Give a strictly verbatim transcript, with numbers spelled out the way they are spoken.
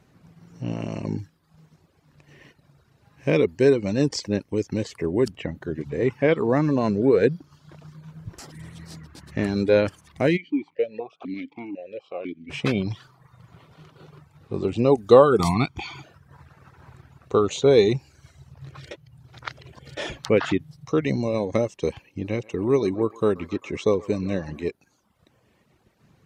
Um, had a bit of an incident with Mister Woodchunker today. Had it running on wood. And uh, I usually spend most of my time on this side of the machine. So there's no guard on it, per se. But you'd pretty well have to, you'd have to really work hard to get yourself in there and get